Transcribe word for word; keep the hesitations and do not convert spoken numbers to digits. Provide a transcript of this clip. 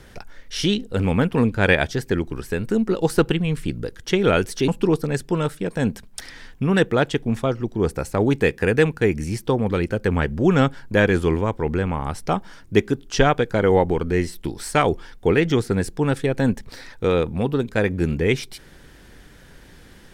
Da. Și în momentul în care aceste lucruri se întâmplă, o să primim feedback. Ceilalți, cei nostru o să ne spună, fii atent, nu ne place cum faci lucrul ăsta sau uite, credem că există o modalitate mai bună de a rezolva problema asta decât cea pe care o abordezi tu. Sau colegii o să ne spună, fii atent, modul în care gândești